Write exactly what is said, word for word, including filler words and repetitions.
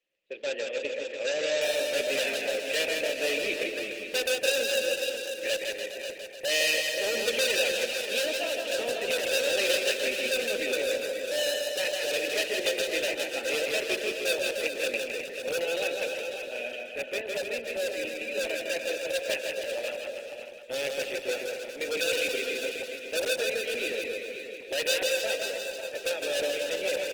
Sbaglio, ora c'erano dei libri. Grazie. Eh, un bacione d'acqua. Io lo so, no, signora, lei resta qui, non ho bisogno. D'acqua, mi piace di metterti l'acqua. E osservi tutto attentamente. Ora avanti. Se penso a tempo, il filo arrancato il trattato. Eccoci qua. Mi vogliono i libri. Dovrebbe riuscire. L'hai dato? E bravo, ero ingegnere.